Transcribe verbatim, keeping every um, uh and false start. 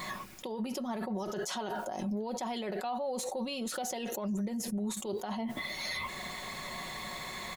तो भी तुम्हारे को बहुत अच्छा लगता है। वो चाहे लड़का हो, उसको भी उसका सेल्फ कॉन्फिडेंस बूस्ट होता है।